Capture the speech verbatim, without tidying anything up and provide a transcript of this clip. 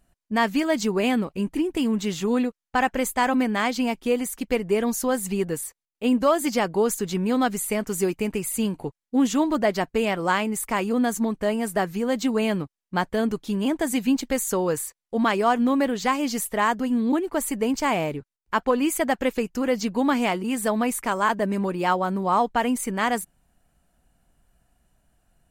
na Vila de Ueno, em trinta e um de julho, para prestar homenagem àqueles que perderam suas vidas. Em doze de agosto de mil novecentos e oitenta e cinco, um jumbo da Japan Airlines caiu nas montanhas da Vila de Ueno, matando quinhentas e vinte pessoas, o maior número já registrado em um único acidente aéreo. A polícia da Prefeitura de Guma realiza uma escalada memorial anual para ensinar as